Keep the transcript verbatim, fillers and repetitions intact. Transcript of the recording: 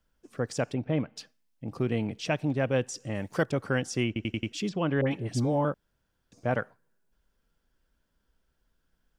for accepting payment, including checking debits and cryptocurrency. She's wondering, is more better?